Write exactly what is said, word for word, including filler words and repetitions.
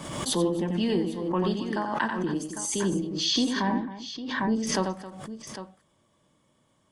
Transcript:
also interviewed political activist Cindy Sheehan with